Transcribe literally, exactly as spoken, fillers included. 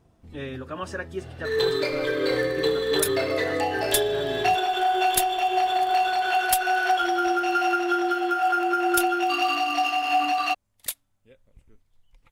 Eh, lo que vamos a hacer aquí es quitar todo esto. Tiene una puerta grande.